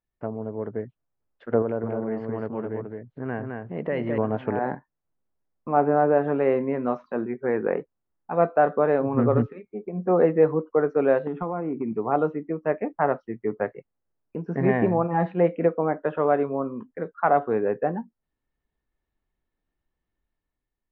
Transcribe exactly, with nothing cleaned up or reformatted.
তা মনে পড়বে, ছোটবেলার মেমোরিজ মনে পড়বে, তাই না? এটাই জীবন আসলে। হ্যাঁ, মাঝে মাঝে আসলে এই নিয়ে নস্টালজিক হয়ে যায়। আবার তারপরে মনে করো স্মৃতি কিন্তু এই যে হুট করে চলে আসে, সবারই কিন্তু ভালো স্মৃতিও থাকে, খারাপ স্মৃতিও থাকে। কিন্তু স্মৃতি হ্যাঁ, মনে আসলে কিরকম একটা সবারই মন কিরকম খারাপ হয়ে যায়, তাই না?